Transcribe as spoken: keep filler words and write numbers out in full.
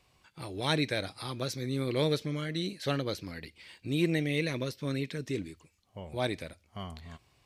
ವಾರಿ ಥರ ಆ ಭಸ್ಮ ನೀವು ಲೋಹ ಭಸ್ಮ ಮಾಡಿ ಸ್ವರ್ಣ ಭಸ್ಮ ಮಾಡಿ ನೀರಿನ ಮೇಲೆ ಆ ಭಸ್ಮವನ್ನು ಇಟ್ಟು ತೇಲ್ಬೇಕು ವಾರಿ ಥರ.